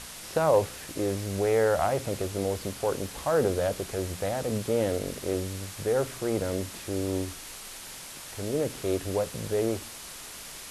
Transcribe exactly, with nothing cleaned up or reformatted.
itself is where I think is the most important part of that, because that again is their freedom to communicate what they